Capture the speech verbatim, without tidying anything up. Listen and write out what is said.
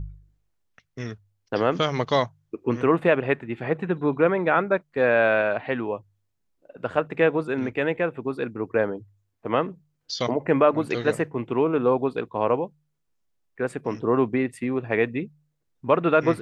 مم. تمام. فاهمك اه. مم. الكنترول فيها بالحته دي، فحته البروجرامنج عندك آه، حلوه. دخلت كده جزء مم. الميكانيكال في جزء البروجرامنج. تمام. صح. وممكن بقى جزء منطقة. كلاسيك كنترول اللي هو جزء الكهرباء، كلاسيك مم. كنترول وبي ال سي والحاجات دي. برضو ده مم. جزء